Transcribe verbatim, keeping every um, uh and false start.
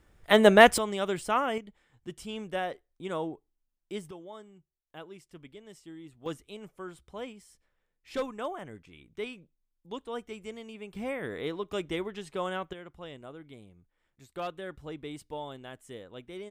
And the Mets on the other side, the team that, you know, is the one, at least to begin the series, was in first place, showed no energy. They looked like they didn't even care. It looked like they were just going out there to play another game. Just go out there, play baseball, and that's it. Like, they didn't